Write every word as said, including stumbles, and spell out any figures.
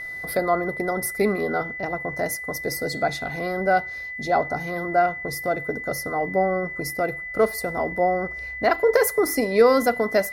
um fenômeno que não discrimina. Ela acontece com as pessoas de baixa renda, de alta renda, com histórico educacional bom, com histórico profissional bom, né? Acontece com C E Os, acontece